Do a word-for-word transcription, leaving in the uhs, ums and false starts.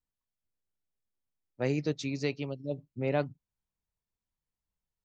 वही तो चीज है कि मतलब मेरा